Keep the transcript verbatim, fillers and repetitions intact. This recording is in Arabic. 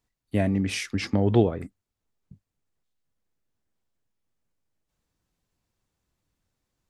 يعني مش مش موضوعي.